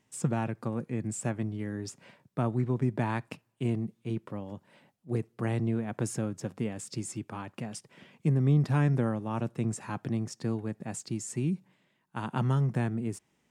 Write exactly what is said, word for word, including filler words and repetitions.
sabbatical in seven years, but we will be back in April with brand new episodes of the S T C podcast. In the meantime, there are a lot of things happening still with S T C. Uh, among them is